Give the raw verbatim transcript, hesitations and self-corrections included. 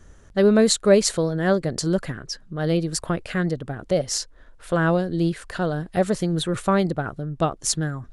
They were most graceful and elegant to look at. My lady was quite candid about this. Flower, leaf, colour, everything was refined about them but the smell.